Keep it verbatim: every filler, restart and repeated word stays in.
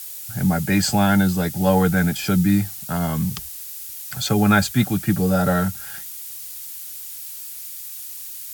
and my baseline is like lower than it should be. Um, so when I speak with people that are